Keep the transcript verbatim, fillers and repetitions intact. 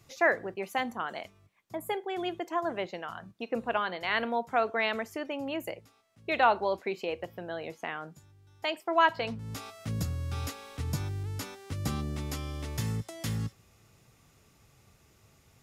shirt with your scent on it, and simply leave the television on. You can put on an animal program or soothing music. Your dog will appreciate the familiar sounds. Thanks for watching!